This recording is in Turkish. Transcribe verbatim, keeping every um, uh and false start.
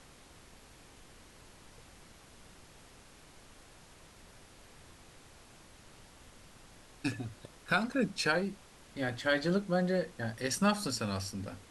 Kanka çay, ya çaycılık bence, ya esnafsın sen aslında.